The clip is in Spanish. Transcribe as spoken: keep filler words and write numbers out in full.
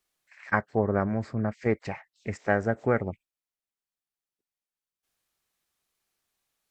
Acordamos una fecha. ¿Estás de acuerdo?